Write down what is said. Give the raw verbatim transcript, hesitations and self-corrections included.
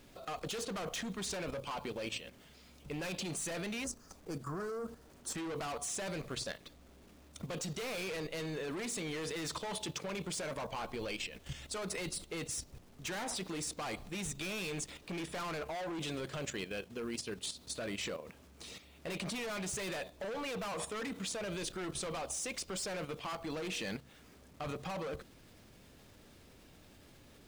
uh, just about two percent of the population. In the nineteen seventies, it grew to about seven percent. But today, in, in the recent years, it is close to twenty percent of our population. So it's it's it's drastically spiked. These gains can be found in all regions of the country that the research study showed. And it continued on to say that only about thirty percent of this group, so about six percent of the population of the public,